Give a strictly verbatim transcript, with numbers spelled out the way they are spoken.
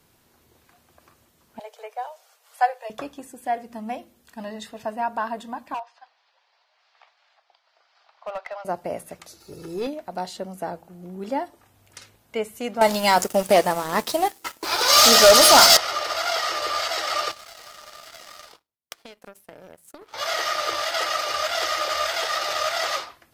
Olha que legal. Sabe para que que isso serve também? Quando a gente for fazer a barra de uma calça. Colocamos a peça aqui, abaixamos a agulha, tecido alinhado com o pé da máquina e vamos lá. Retrocesso.